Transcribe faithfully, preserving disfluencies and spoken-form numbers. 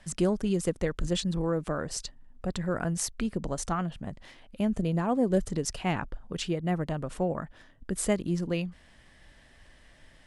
as guilty as if their positions were reversed. But to her unspeakable astonishment, Anthony not only lifted his cap, which he had never done before, but said easily,